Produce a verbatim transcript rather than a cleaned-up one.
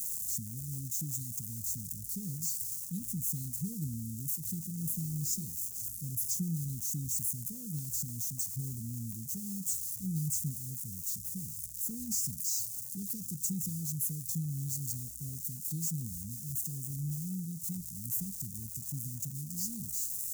So where you choose not to vaccinate your kids, you can thank herd immunity for keeping your family safe. But if too many choose to forego vaccinations, herd immunity drops, and that's when outbreaks occur. For instance, look at the two thousand fourteen measles outbreak at Disneyland that left over ninety people infected with the preventable disease.